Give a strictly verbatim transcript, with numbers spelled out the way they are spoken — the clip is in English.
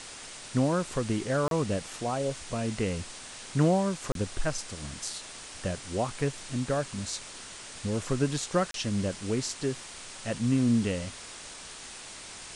nor for the arrow that flieth by day, nor for the pestilence that walketh in darkness, nor for the destruction that wasteth at noonday.